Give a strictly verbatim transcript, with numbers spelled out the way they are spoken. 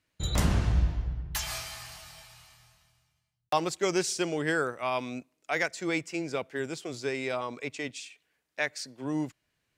Um, let's go this symbol here. Um, I got two eighteens up here. This one's a um, H H X Groove.